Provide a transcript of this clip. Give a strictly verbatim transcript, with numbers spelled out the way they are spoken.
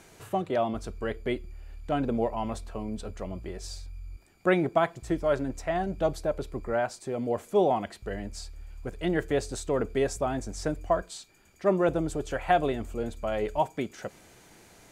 the funky elements of breakbeat down to the more ominous tones of drum and bass. Bringing it back to two thousand ten, dubstep has progressed to a more full-on experience, with in-your-face distorted bass lines and synth parts, drum rhythms which are heavily influenced by offbeat trip.